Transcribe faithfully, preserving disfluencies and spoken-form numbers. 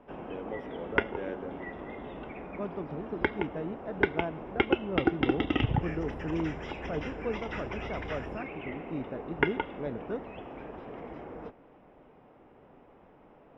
Còn Tổng thống Thổ Nhĩ Kỳ Tayyip Erdogan đã bất ngờ tuyên bố quân đội Syria phải rút quân ra khỏi các trạm quan sát của Thổ Nhĩ Kỳ tại Idlib ngay lập tức.